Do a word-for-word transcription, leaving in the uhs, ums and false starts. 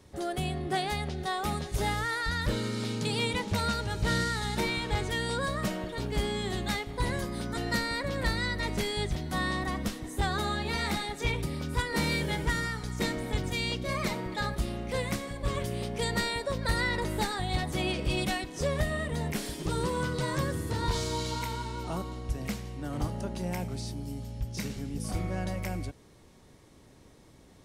뿐인데 나 혼자 이럴 거면 바래다 주었던 그날 밤 넌 나를 안아주지 말았어야지. 설레며 밤잠 스치게 했던 그말 그 말도 말았어야지. 이럴 줄은 몰랐어. 어때 넌 어떻게 하고 싶니 지금 이 순간의 감정